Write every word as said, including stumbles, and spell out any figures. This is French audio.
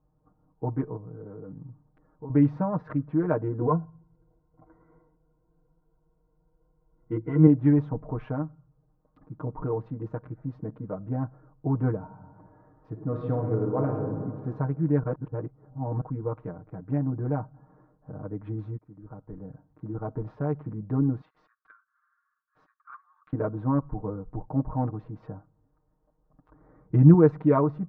obé euh, obéissance rituelle à des lois, et aimer Dieu et son prochain, qui comprend aussi des sacrifices, mais qui va bien au-delà. Cette notion de, voilà, il fait ça régulièrement, on voit qu'il y, y a bien au-delà, euh, avec Jésus qui lui, rappelle, qui lui rappelle ça et qui lui donne aussi ce qu'il a besoin pour, euh, pour comprendre aussi ça. Et nous, est-ce qu'il y a aussi